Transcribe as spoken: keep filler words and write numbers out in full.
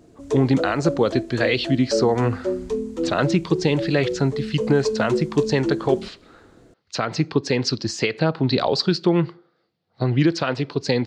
Und im Unsupported-Bereich würde ich sagen, zwanzig Prozent vielleicht sind die Fitness, zwanzig Prozent der Kopf, zwanzig Prozent so das Setup und die Ausrüstung, dann wieder zwanzig Prozent